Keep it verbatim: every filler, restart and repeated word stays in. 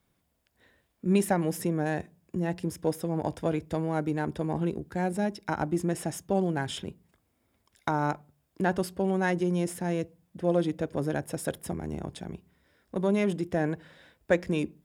My sa musíme nejakým spôsobom otvoriť tomu, aby nám to mohli ukázať a aby sme sa spolu našli. A na to spolunájdenie sa je dôležité pozerať sa srdcom a nie očami. Lebo nie vždy ten pekný